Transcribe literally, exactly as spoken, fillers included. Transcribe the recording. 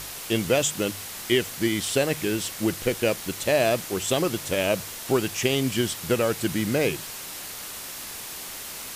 investment if the Senecas would pick up the tab or some of the tab for the changes that are to be made.